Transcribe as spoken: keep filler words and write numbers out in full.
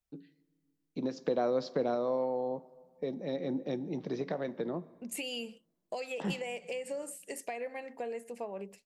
inesperado, esperado en- en- en- intrínsecamente, ¿no? Sí. Oye, y de esos Spider-Man, ¿cuál es tu favorito?